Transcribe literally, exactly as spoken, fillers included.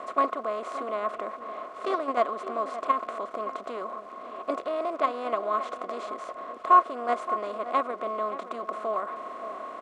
went away soon after, feeling that it was the most tactful thing to do, and Anne and Diana washed the dishes, talking less than they had ever been known to do before.